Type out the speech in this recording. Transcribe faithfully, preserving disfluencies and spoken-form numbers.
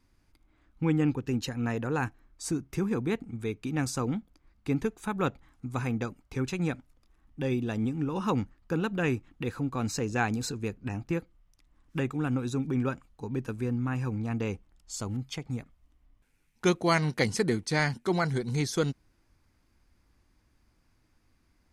Nguyên nhân của tình trạng này đó là sự thiếu hiểu biết về kỹ năng sống, kiến thức pháp luật và hành động thiếu trách nhiệm. Đây là những lỗ hổng cần lấp đầy để không còn xảy ra những sự việc đáng tiếc. Đây cũng là nội dung bình luận của biên tập viên Mai Hồng nhan đề Sống trách nhiệm. Cơ quan Cảnh sát điều tra Công an huyện Nghi Xuân